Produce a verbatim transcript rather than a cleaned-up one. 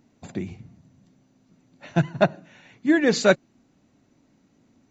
You're just such